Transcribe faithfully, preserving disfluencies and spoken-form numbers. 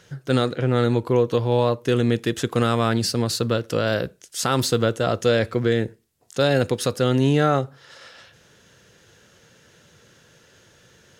ten adrenalin okolo toho a ty limity překonávání sama sebe, to je sám sebe a to je jakoby, to je nepopsatelný a